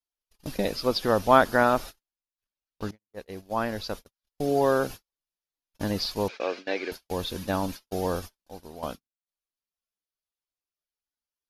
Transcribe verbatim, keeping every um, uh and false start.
Okay, so let's do our black graph. We're going to get a y-intercept of four and a slope of negative four, so down four over one.